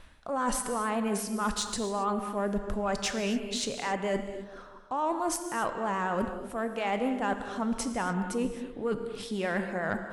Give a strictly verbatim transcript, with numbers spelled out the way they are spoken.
Last line is much too long for the poetry, she added, almost out loud, forgetting that Humpty Dumpty would hear her.